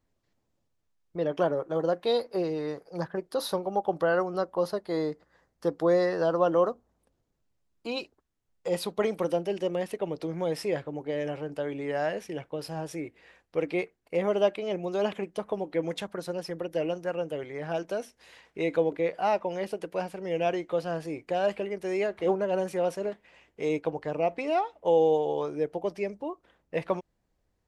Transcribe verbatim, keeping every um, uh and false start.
Mira, claro, la verdad que eh, las criptos son como comprar una cosa que te puede dar valor y es súper importante el tema este, como tú mismo decías, como que de las rentabilidades y las cosas así, porque es verdad que en el mundo de las criptos como que muchas personas siempre te hablan de rentabilidades altas y de como que, ah, con esto te puedes hacer millonario y cosas así. Cada vez que alguien te diga que una ganancia va a ser eh, como que rápida o de poco tiempo,